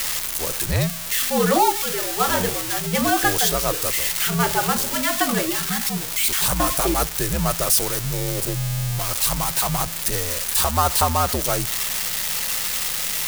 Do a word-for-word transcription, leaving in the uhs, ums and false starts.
こうやってね、もうロープでも罠でも何でもよかったんですよ。た, たまたまそこにあったのが山と思ってたまたまってね、またそれもうほんまたまたまってたまたまとか言って